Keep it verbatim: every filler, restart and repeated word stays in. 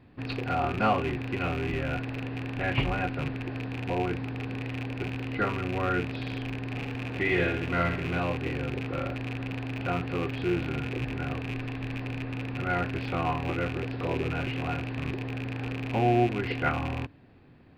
uh, melodies, you know, the uh, national anthem, always the German words via the American melody of uh, John Philip Sousa, you know, America's Song, whatever it's called, the national anthem. Overstrong.